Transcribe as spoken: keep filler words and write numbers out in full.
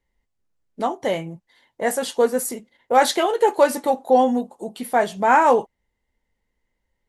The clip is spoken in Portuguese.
Não tenho. Essas coisas assim. Eu acho que a única coisa que eu como, o que faz mal,